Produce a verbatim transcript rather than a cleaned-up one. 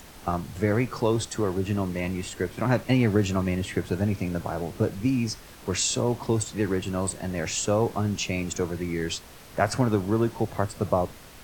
um, very close to original manuscripts. We don't have any original manuscripts of anything in the Bible, but these were so close to the originals, and they're so unchanged over the years. That's one of the really cool parts of the